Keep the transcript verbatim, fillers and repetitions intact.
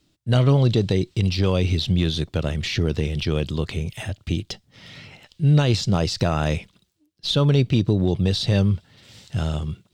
Not only did they enjoy his music, but I'm sure they enjoyed looking at Pete. Nice, nice guy. So many people will miss him. Um,